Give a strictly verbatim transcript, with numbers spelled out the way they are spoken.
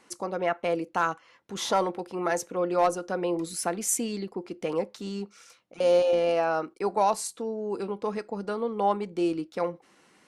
Quando a minha pele tá puxando um pouquinho mais para oleosa, eu também uso salicílico, que tem aqui. É, eu gosto, eu não tô recordando o nome dele, que é um